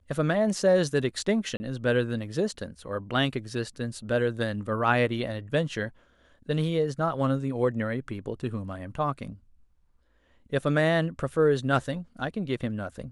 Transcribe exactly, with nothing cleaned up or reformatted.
If a man says that extinction is better than existence, or blank existence better than variety and adventure, then he is not one of the ordinary people to whom I am talking. If a man prefers nothing, I can give him nothing.